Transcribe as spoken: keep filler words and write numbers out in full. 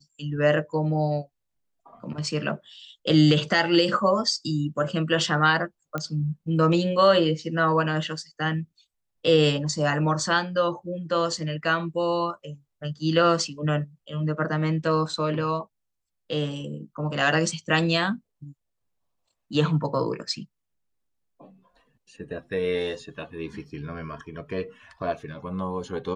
el ver cómo, ¿cómo decirlo? El estar lejos y, por ejemplo, llamar pues, un, un domingo y decir, no, bueno, ellos están, eh, no sé, almorzando juntos en el campo, eh, tranquilos, y uno en, en un departamento solo, eh, como que la verdad que se extraña y es un poco duro, sí. Se te hace, se te hace difícil, ¿no? Me imagino que, joder, al final cuando, sobre todo